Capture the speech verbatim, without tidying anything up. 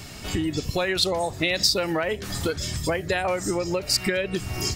The players are all handsome, right? But right now everyone looks good.